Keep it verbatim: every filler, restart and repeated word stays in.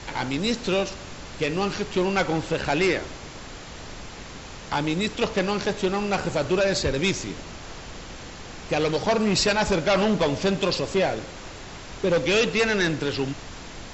a ministros que no han gestionado una concejalía, a ministros que no han gestionado una jefatura de servicio, que a lo mejor ni se han acercado nunca a un centro social, pero que hoy tienen entre sus